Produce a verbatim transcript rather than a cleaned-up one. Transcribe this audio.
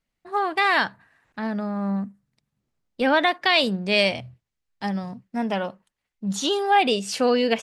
方が、あのー柔らかいんで、あの、なんだろう、じんわり醤油が